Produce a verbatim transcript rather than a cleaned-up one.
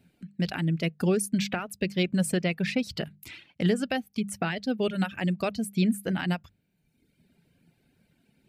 mit einem der größten Staatsbegräbnisse der Geschichte. Elisabeth die Zweite wurde nach einem Gottesdienst in einer